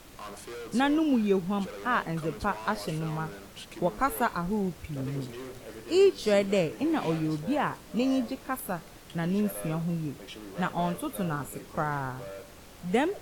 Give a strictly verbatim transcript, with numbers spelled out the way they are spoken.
Na no mu yehwam a enzepa ahyenoma wakasa ahu pii. Each day ina oyobi a nenye kasa na ninsua ho ye na ontoto na ase kra. Dem